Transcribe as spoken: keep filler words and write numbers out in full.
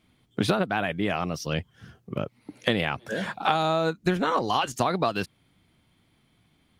which is not a bad idea, honestly. But anyhow, uh, there's not a lot to talk about this.